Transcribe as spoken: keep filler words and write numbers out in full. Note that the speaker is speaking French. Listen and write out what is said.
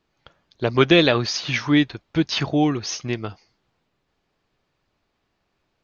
La modèle a aussi joué de petits rôles au cinéma.